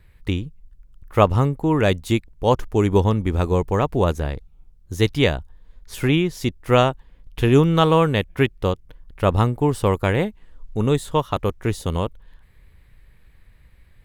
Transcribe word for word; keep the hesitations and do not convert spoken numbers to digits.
T Travancore ৰাজ্যিক পথ পৰিবহণ বিভাগৰ পৰা পোৱা যায়, যেতিয়া শ্ৰী চিত্ৰা থিৰুন্নালৰ নেতৃত্বত ট্ৰাভাংকোৰ চৰকাৰে ঊনৈশ শ সাতত্ৰিশ চনত